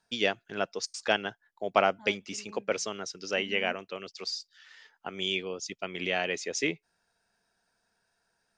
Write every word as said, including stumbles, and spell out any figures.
en la Toscana, como para ah, veinticinco sí. personas. Entonces ahí uh-huh. llegaron todos nuestros amigos y familiares y así.